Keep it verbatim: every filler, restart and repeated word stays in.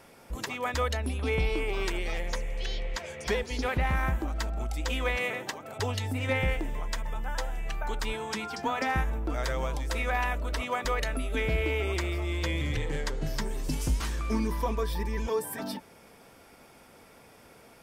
Put you one than the way. Baby no da, put it iwe, uji siwe. Kuti uri chipora, wada wazi siwa, kuti one than the way. Unufamba jiri lo sechi.